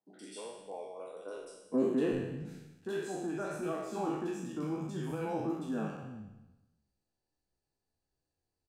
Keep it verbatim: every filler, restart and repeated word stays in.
Ok. Quelles sont tes aspirations et qu'est-ce qui te motive vraiment au quotidien?